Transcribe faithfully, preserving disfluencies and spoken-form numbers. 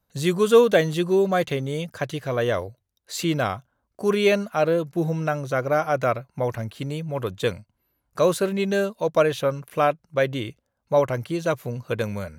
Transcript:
"जिगुजौ दाइनजिगु मायथाइनि खाथिखालायाव, चीनआ कुरियेन आरो बुहुमनां जाग्रा आदार मावथांखिनि मददजों गावसोरनिनो अपारेशन फ्लाड बायदि मावथांखि जाफुं होदोंमोन।"